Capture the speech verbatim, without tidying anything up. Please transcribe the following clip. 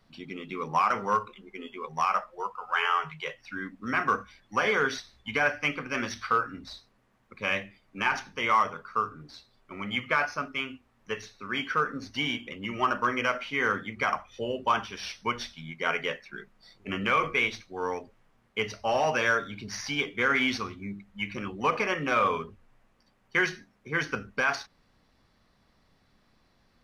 You're going to do a lot of work, and you're going to do a lot of work around to get through. Remember, layers, you got to think of them as curtains, okay? And that's what they are, they're curtains. And when you've got something that's three curtains deep and you want to bring it up here, you've got a whole bunch of schwutzki you got to get through. In a node-based world, it's all there. You can see it very easily. You, you can look at a node. Here's, here's the best